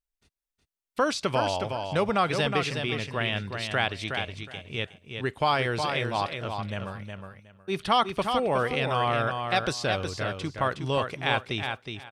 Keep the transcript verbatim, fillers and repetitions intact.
First of all, First of all Nobunaga's, Nobunaga's ambition, ambition being a grand, grand strategy, strategy game, game. It, it requires, requires a lot, a lot of memory. memory. We've talked We've before, talked before in our, in our episode, episode our two-part two look, look at the, at the